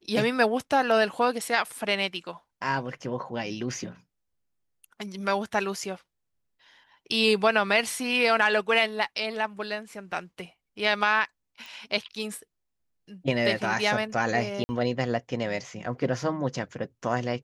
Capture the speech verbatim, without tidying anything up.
Y a Es- mí me gusta lo del juego que sea frenético. ah, porque vos jugáis Lucio. Y me gusta Lucio. Y bueno, Mercy es una locura en la, en la ambulancia andante. Y además, skins Tiene de todas esas, todas las definitivamente. skins bonitas las tiene Mercy. Aunque no son muchas, pero todas las